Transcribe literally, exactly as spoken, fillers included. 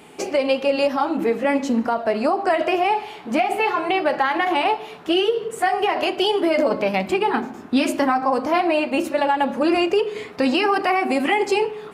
देने के लिए हम विवरण चिन्ह का प्रयोग करते हैं। जैसे हमने बताना है कि संज्ञा के तीन भेद होते हैं, ठीक है ना, ये इस तरह का होता है, मैं बीच में लगाना भूल गई थी। तो ये होता है विवरण चिन्ह